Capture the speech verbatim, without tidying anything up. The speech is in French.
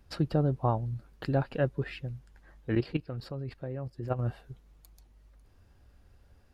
Instructeur de Brown, Clark Aposhian, le décrit comme sans expérience des armes à feu.